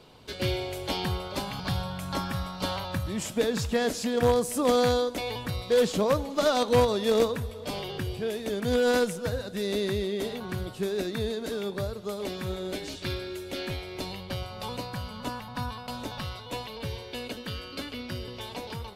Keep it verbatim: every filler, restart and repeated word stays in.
Üç beş keçim olsun, beş on da koyun. Köyümü özledim, köyümü kardeş.